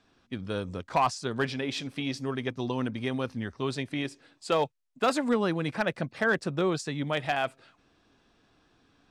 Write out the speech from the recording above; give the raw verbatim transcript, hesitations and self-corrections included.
the, the costs of origination fees in order to get the loan to begin with and your closing fees. So it doesn't really, when you kind of compare it to those that you might have